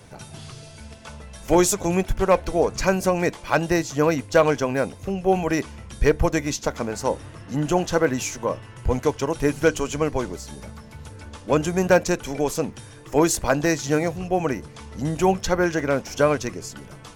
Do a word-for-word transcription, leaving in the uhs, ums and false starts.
보이스 국민투표를 앞두고 찬성 및 반대 진영의 입장을 정리한 홍보물이 배포되기 시작하면서 인종차별 이슈가 본격적으로 대두될 조짐을 보이고 있습니다. 원주민단체 두 곳은 보이스 반대 진영의 홍보물이 인종차별적이라는 주장을 제기했습니다.